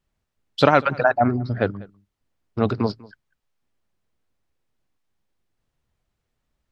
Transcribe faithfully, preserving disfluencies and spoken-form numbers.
بصراحه البنك الاهلي عامل موسم حلو من وجهه نظري.